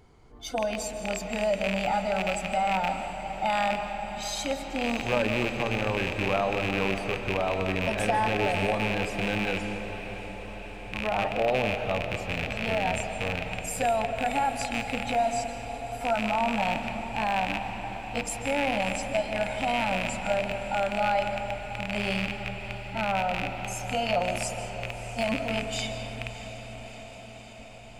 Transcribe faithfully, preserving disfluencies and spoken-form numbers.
choice was good and the other was bad. And shifting... Right, you were talking earlier, duality, you always thought duality, and, exactly. and there's oneness, and then there's right. all-encompassing experience. Yes. Right. So perhaps you could just, for a moment, um, experience that your hands are, are like the um, scales in which